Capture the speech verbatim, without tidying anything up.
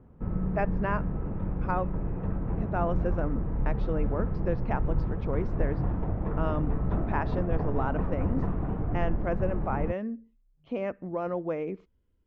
That's not how Catholicism actually works. There's Catholics for Choice, there's um, compassion, there's a lot of things. And President Biden can't run away